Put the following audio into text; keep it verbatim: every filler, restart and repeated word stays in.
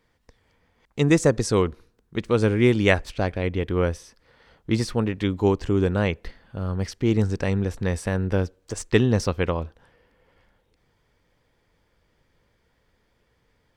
In this episode, which was a really abstract idea to us, we just wanted to go through the night, um, experience the timelessness and the, the stillness of it all.